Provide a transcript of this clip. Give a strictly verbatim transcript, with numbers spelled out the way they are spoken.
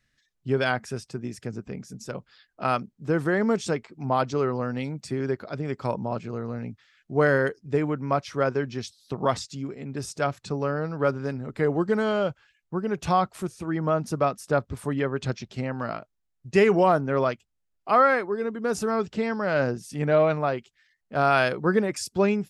you have access to these kinds of things. And so um, they're very much like modular learning too. They, I think they call it modular learning, where they would much rather just thrust you into stuff to learn rather than, okay, we're going to, we're going to talk for three months about stuff before you ever touch a camera. Day one, they're like, all right, we're going to be messing around with cameras, you know, and like, uh, we're going to explain